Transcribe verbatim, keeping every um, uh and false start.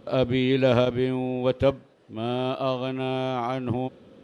أبي لهب وتب ما أغنى عنه